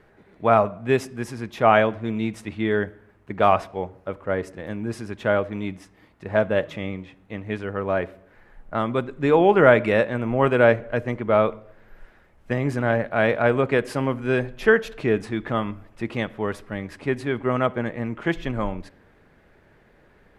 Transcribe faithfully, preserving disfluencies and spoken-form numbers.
wow, this, this is a child who needs to hear the gospel of Christ, and this is a child who needs to have that change in his or her life. Um, but the older I get, and the more that I, I think about things, and I, I, I look at some of the churched kids who come to Camp Forest Springs, kids who have grown up in, in Christian homes.